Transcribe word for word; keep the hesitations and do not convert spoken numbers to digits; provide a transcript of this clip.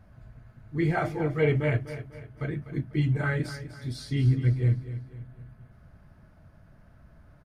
We have already met, but it would be nice to see him again.